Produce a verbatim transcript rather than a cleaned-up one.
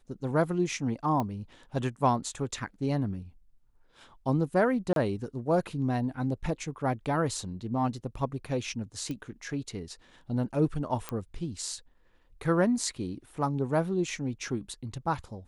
that the Revolutionary Army had advanced to attack the enemy. On the very day that the working men and the Petrograd garrison demanded the publication of the secret treaties and an open offer of peace, Kerensky flung the revolutionary troops into battle.